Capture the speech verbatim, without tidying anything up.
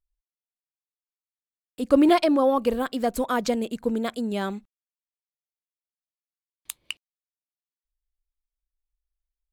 ikũmi na ĩmwe wongerera ithatũ anja nĩ ikũmi na inya.